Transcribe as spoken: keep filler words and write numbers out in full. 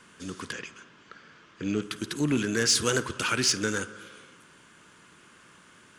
انكم تقريبا انه بتقولوا للناس، وانا كنت حريص ان انا